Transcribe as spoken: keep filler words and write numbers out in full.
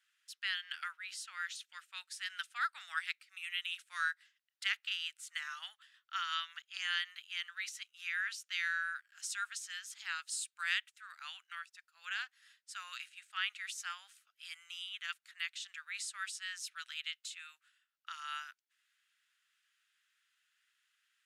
It's been a resource for folks in the Fargo-Moorhead community for decades now, um, and in recent years their services have spread throughout North Dakota. So if you find yourself in need of connection to resources related to uh,